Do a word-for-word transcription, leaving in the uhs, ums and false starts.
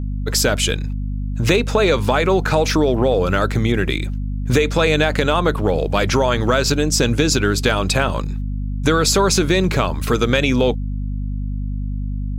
exception. They play a vital cultural role in our community. They play an economic role by drawing residents and visitors downtown. They're a source of income for the many local